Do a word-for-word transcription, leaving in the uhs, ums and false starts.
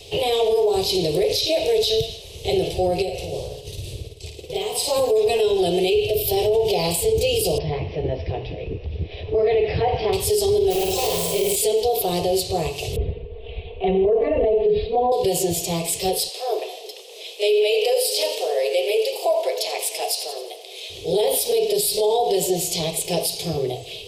Now we're watching the rich get richer and the poor get poorer. That's why we're going to eliminate the federal gas and diesel tax in this country. We're going to cut taxes on the middle class and simplify those brackets. And we're going to make the small business tax cuts permanent. They made those temporary. They made the corporate tax cuts permanent. Let's make the small business tax cuts permanent.